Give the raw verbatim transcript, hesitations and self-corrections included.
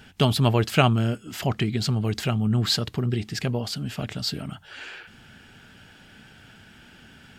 de som har varit framme, fartygen som har varit framme och nosat på den brittiska basen vid Falklandsöarna.